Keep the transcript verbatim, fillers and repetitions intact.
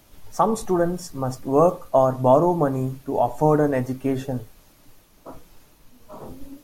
Some students must work or borrow money to afford an education.